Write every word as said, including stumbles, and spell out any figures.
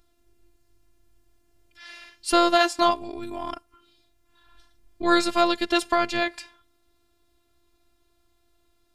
So that's not what we want. Whereas if I look at this project,